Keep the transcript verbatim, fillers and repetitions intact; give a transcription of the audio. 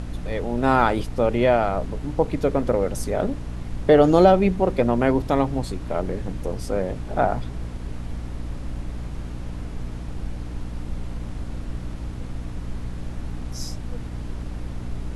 eh, una historia un poquito controversial, pero no la vi porque no me gustan los musicales, entonces, ah,